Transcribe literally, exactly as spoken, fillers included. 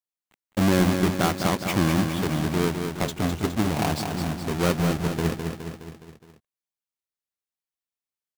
And then if that's out true, so the customers would be lost, and it's the revenue that they